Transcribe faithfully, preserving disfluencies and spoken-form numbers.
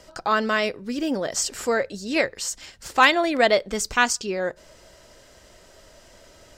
on my reading list for years. Finally read it this past year.